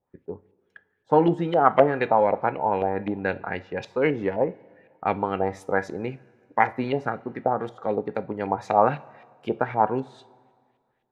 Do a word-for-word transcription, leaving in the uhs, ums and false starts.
gitu. Solusinya apa yang ditawarkan oleh Dean dan Aisyah Sterjai uh, mengenai stres ini? Pastinya satu, kita harus, kalau kita punya masalah, kita harus